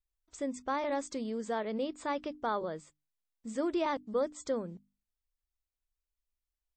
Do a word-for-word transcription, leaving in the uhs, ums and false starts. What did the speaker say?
inspire us to use our innate psychic powers. Zodiac Birthstone.